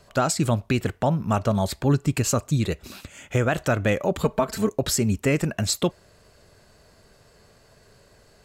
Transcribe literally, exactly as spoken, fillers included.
adaptatie van Peter Pan, maar dan als politieke satire. Hij werd daarbij opgepakt voor obsceniteiten en stop...